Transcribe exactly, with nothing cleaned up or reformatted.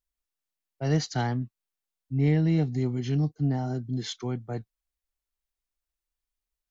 By this time, nearly of the original canal had been destroyed by